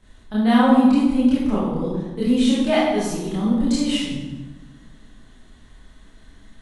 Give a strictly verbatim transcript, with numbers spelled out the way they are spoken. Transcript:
and now he did think it probable that he should get the seat on the petition.